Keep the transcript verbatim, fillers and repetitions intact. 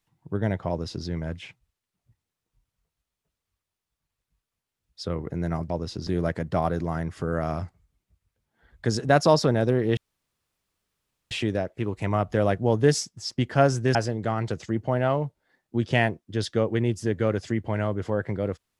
we're going to call this a zoom edge. So, and then I'll call this a zoom, like a dotted line for, uh, because that's also another issue. issue that people came up. They're like, well, this, because this hasn't gone to three point oh, we can't just go, we need to go to three point oh before it can go to